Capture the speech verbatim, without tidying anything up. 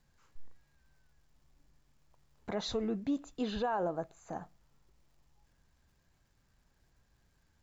Прошу любить и жаловаться.